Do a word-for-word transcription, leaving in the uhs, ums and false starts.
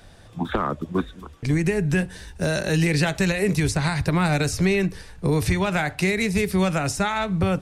مساعد ومسمى. الوداد اللي رجعت لها انت وصححت معها رسميا وفي وضع كارثي، في وضع صعب،